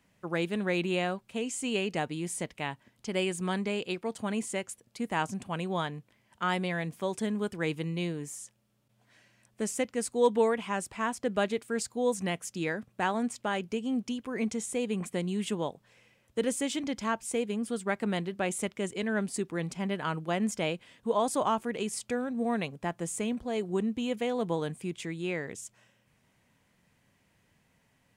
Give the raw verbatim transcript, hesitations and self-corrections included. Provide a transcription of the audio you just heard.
Raven Radio, K C A W Sitka. Today is Monday, April twenty-sixth, two thousand twenty-one. I'm Erin Fulton with Raven News. The Sitka School Board has passed a budget for schools next year, balanced by digging deeper into savings than usual. The decision to tap savings was recommended by Sitka's interim superintendent on Wednesday, who also offered a stern warning that the same play wouldn't be available in future years.